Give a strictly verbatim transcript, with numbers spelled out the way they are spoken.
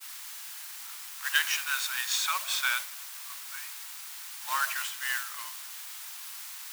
Prediction is a subset of the larger sphere of